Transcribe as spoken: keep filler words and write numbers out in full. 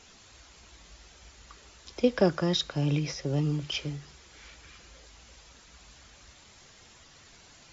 Ты какашка, Алиса вонючая.